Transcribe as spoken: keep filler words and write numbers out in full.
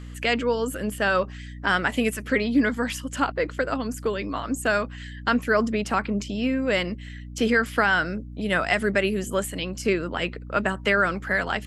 schedules. And so um, I think it's a pretty universal topic for the homeschooling mom. So I'm thrilled to be talking to you and to hear from, you know, everybody who's listening to like about their own prayer life